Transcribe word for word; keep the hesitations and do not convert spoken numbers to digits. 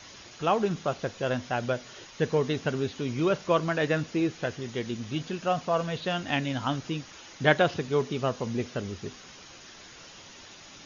cloud infrastructure and cyber security service to U S government agencies, facilitating digital transformation and enhancing data security for public services.